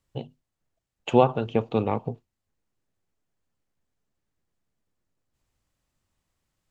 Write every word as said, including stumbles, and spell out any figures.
네, 좋았던 기억도 나고.